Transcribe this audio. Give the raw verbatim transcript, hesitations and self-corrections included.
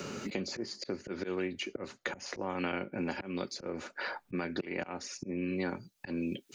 It consists of the village of Caslano and the hamlets of Magliasina and